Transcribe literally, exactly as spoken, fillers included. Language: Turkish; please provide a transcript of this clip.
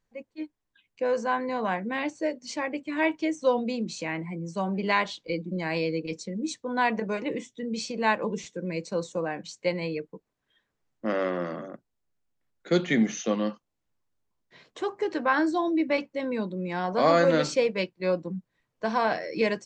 Dışarıdaki gözlemliyorlar. Meğerse dışarıdaki herkes zombiymiş yani. Hani zombiler e, dünyayı ele geçirmiş. Bunlar da böyle üstün bir şeyler oluşturmaya çalışıyorlarmış deney yapıp. Ha, kötüymüş sonu. Çok kötü. Ben zombi beklemiyordum ya. Daha böyle Aynen. şey bekliyordum. Daha yaratıcı